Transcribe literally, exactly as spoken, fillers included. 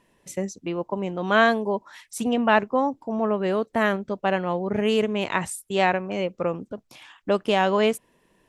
veces vivo comiendo mango. Sin embargo, como lo veo tanto, para no aburrirme, hastiarme de pronto, lo que hago es